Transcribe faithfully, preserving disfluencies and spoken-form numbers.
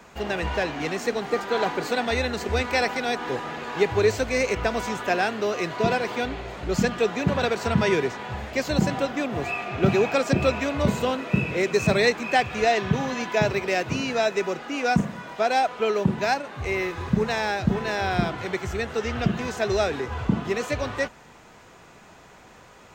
Fundamental, y en ese contexto las personas mayores no se pueden quedar ajenos a esto, y es por eso que estamos instalando en toda la región los centros diurnos para personas mayores. ¿Qué son los centros diurnos? Lo que buscan los centros diurnos son eh, desarrollar distintas actividades lúdicas, recreativas, deportivas, para prolongar eh, una, una envejecimiento digno, activo y saludable. Y en ese contexto